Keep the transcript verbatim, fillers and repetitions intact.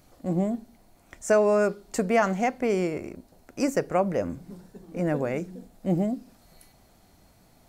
Mm-hmm. So uh, to be unhappy is a problem, in a way. Mm-hmm.